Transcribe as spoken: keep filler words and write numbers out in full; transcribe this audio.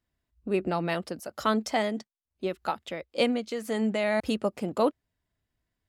We've now mounted the content. You've got your images in there. People can go